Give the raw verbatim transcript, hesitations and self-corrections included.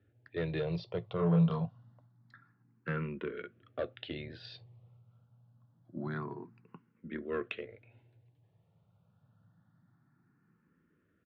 in the inspector window, and the hotkeys will be working.